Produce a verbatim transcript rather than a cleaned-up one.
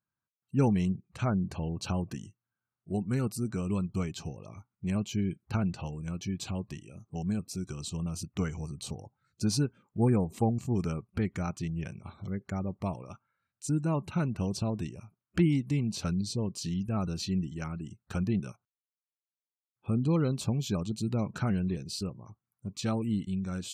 又名探头抄底。我没有资格论对错啦，你要去探头，你要去抄底啊，我没有资格说那是对或是错，只是我有丰富的被嘎经验啊，被嘎到爆了，知道探头抄底啊，必定承受极大的心理压力，肯定的。很多人从小就知道看人脸色嘛，那交易应该